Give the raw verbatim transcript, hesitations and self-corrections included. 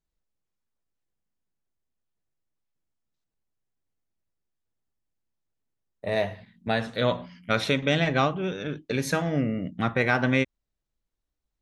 É, mas eu, eu achei bem legal. do- Eles são uma pegada meio